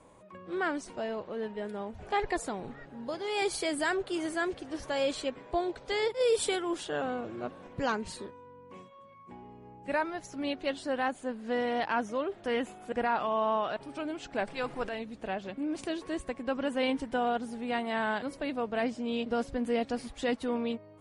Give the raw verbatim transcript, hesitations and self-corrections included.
Mam swoją ulubioną. Carcassonne. Buduje się zamki, za zamki dostaje się punkty i się rusza na planszy. Gramy w sumie pierwszy raz w Azul. To jest gra o tłuczonym szkle i o układaniu witraży. Myślę, że to jest takie dobre zajęcie do rozwijania no, swojej wyobraźni, do spędzenia czasu z przyjaciółmi.